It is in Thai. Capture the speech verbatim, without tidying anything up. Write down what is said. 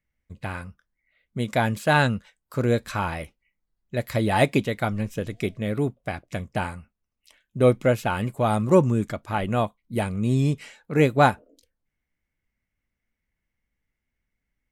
ต่างๆมีการสร้างเครือข่ายและขยายกิจกรรมทางเศรษฐกิจในรูปแบบต่างๆโดยประสานความร่วมมือกับภายนอกอย่างนี้เรียกว่า